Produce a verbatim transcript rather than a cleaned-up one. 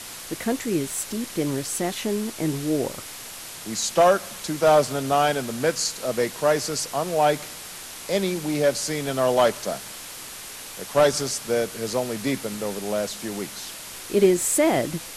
The country is steeped in recession and war. We start two thousand nine in the midst of a crisis unlike any we have seen in our lifetime, a crisis that has only deepened over the last few weeks. It is said